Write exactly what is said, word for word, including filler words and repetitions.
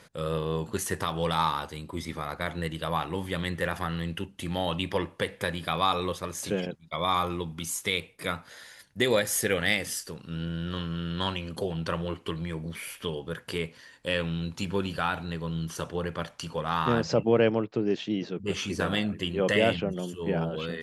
eh, queste tavolate in cui si fa la carne di cavallo. Ovviamente la fanno in tutti i modi, polpetta di cavallo, salsiccia Sì. di cavallo, bistecca. Devo essere onesto, mh, non, non incontra molto il mio gusto perché è un tipo di carne con un sapore È un particolare, sapore molto deciso e particolare. decisamente Io piace o non intenso. piace.